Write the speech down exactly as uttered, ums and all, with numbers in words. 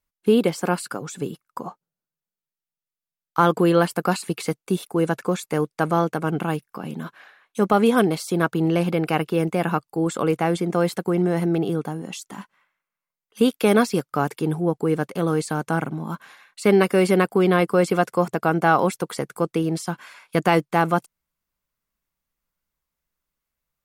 Viides raskausviikko. Alkuillasta kasvikset tihkuivat kosteutta valtavan raikkaina. Jopa vihannessinapin lehdenkärkien terhakkuus oli täysin toista kuin myöhemmin iltayöstä. Liikkeen asiakkaatkin huokuivat eloisaa tarmoa, sen näköisenä kuin aikoisivat kohta kantaa ostokset kotiinsa ja täyttää vat